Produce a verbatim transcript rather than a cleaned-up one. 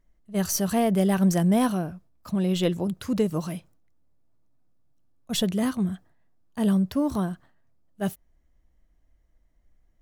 verserait des larmes amères quand les gels vont tout dévorer. Au chaud de larmes, alentour, va